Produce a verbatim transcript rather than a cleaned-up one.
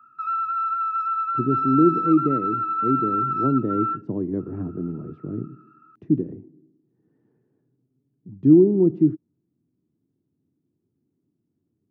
To just live a day, a day, one day, it's all you ever have anyways, right? Today. Doing what you